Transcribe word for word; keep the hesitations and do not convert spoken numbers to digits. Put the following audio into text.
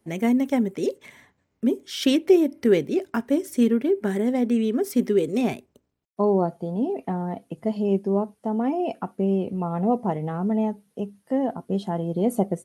දැනගන්න කැමති මේ ශීත ඍතුවේදී අපේ සිරුරේ බර වැඩිවීම සිදු වෙන්නේ ඇයි? ඔව් අතිනි එක හේතුවක් තමයි අපේ මානව පරිණාමනයත් එක්ක අපේ ශරීරය සැකසී